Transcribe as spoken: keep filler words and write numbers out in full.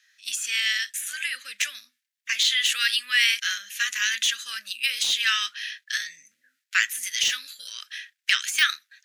一些思虑会重，还是说因为嗯、呃、发达了之后，你越是要嗯把自己的生活表象